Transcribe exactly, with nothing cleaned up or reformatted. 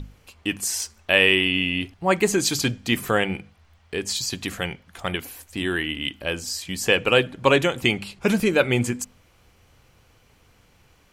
it's a... Well, I guess it's just a different... It's just a different kind of theory, as you said. But I but I don't think I don't think that means it's